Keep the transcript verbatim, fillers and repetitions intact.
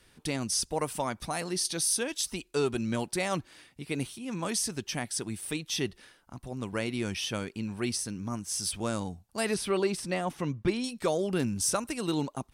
Down Spotify playlist, just search The Urban Meltdown. You can hear most of the tracks that we featured up on the radio show in recent months as well. Latest release now from B. Golden, something a little up